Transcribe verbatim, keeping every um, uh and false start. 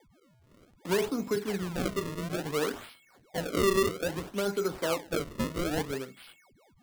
Wilson quickly remounted his injured horse and ordered a dismounted assault by two evidence.